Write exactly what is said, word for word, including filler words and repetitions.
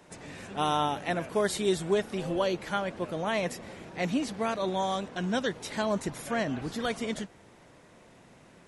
Uh, and, of course, he is with the Hawaii Comic Book Alliance, and he's brought along another talented friend. Would you like to introduce